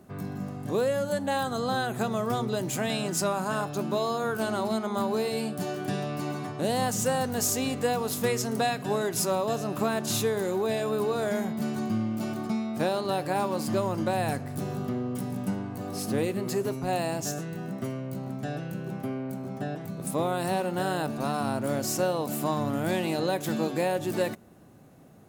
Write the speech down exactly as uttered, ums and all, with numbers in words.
Well, then down the line come a rumbling train, so I hopped aboard and I went on my way. I sat in a seat that was facing backwards, so I wasn't quite sure where we were. Felt like I was going back, straight into the past. Before I had an iPod or a cell phone or any electrical gadget that